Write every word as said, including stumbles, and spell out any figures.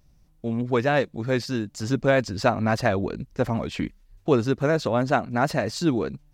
我们回家也不会是只是喷在纸上拿起来闻再放回去，或者是喷在手腕上拿起来试闻